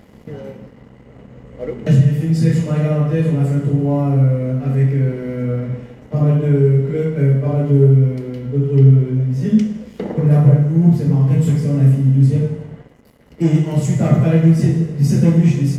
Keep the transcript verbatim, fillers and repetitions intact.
Euh... Allô? J'ai fait une sélection magalantaise, on a fait un tournoi euh, avec euh, pas mal de clubs, euh, pas mal d'autres îles, comme la Guadeloupe, c'est Marrakech, je sais que ça on a fini deuxième. Et ensuite, après la dix-septième, j'ai décidé